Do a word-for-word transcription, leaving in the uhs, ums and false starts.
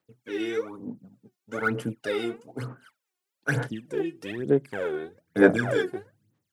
pelo durante um tempo. Que doideira, cara. É doideira.